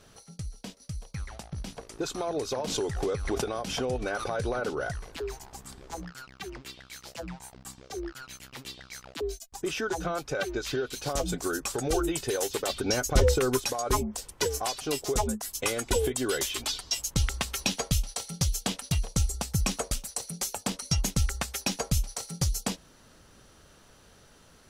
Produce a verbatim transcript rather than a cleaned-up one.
This model is also equipped with an optional Knapheide ladder rack. Be sure to contact us here at the Thompson Group for more details about the Knapheide service body, its optional equipment, and configurations.